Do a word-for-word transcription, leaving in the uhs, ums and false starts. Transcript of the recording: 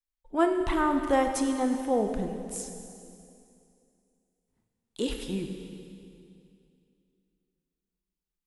One pound thirteen and fourpence. If you